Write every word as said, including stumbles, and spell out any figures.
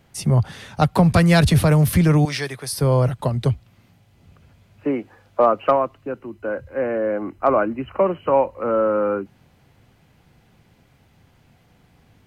accompagnarci e fare un fil rouge di questo racconto. Sì, allora, ciao a tutti e a tutte. Eh, allora, il discorso... Eh,